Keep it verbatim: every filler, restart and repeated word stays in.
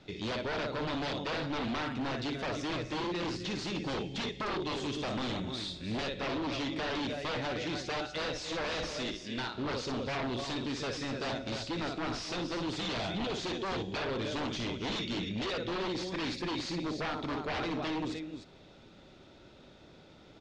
E agora com uma moderna máquina de fazer telhas de zinco de todos os tamanhos. Metalúrgica e Ferragista S O S, na Rua São Paulo cento e sessenta, esquina com a Santa Luzia, no setor Belo Horizonte. Ligue seis dois três três cinco quatro quatro um.